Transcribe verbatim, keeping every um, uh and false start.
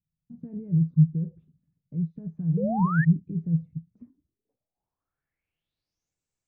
Installée avec son peuple, elle chassa Rémi d'Ary et sa suite.